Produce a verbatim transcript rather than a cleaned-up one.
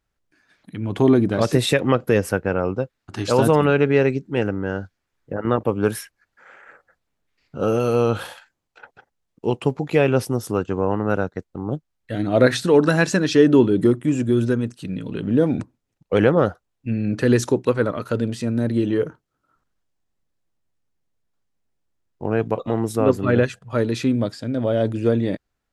E, motorla gidersin. Ateş yakmak da yasak herhalde. Ateş E o zaman zaten. öyle bir yere gitmeyelim ya. Yani ne yapabiliriz? Ee, O topuk yaylası nasıl acaba? Onu merak ettim ben. Yani araştır, orada her sene şey de oluyor. Gökyüzü gözlem etkinliği oluyor, biliyor musun? Öyle mi? Hmm, teleskopla falan akademisyenler geliyor. Oraya bakmamız Bunu da lazım ya. paylaş, paylaşayım bak, sen de bayağı güzel yani.